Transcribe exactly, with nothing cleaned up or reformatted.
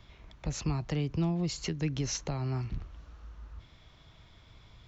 посмотреть новости дагестана